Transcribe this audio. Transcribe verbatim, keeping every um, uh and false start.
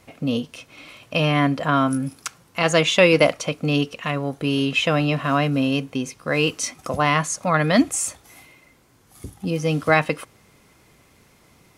technique. And um, as I show you that technique, I will be showing you how I made these great glass ornaments using graphic